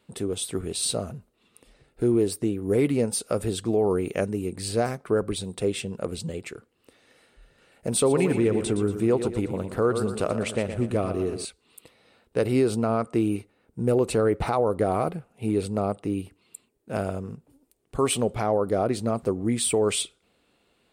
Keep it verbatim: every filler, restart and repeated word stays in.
to us through his Son, who is the radiance of his glory and the exact representation of his nature. And so we need to be able to reveal to people, encourage them to understand who God is, that he is not the military power God. He is not the um, personal power God. He's not the resource